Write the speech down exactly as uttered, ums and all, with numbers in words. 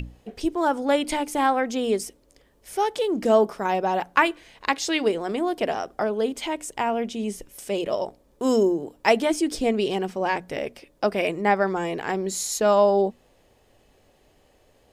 People have latex allergies. Fucking go cry about it. I actually, wait, let me look it up. Are latex allergies fatal? Ooh, I guess you can be anaphylactic. Okay, never mind. I'm so...